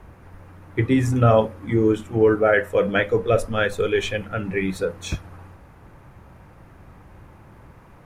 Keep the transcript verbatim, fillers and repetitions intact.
It is now used worldwide for Mycoplasma isolation and research.